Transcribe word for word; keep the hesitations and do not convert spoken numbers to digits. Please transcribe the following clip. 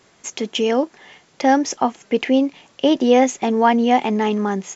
to jail terms of between eight years and one year and nine months